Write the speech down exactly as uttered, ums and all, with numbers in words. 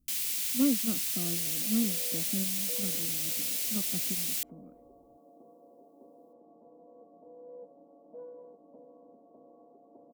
Mine is not sawing. Mine is the hand not doing anything. It's not touching the floor.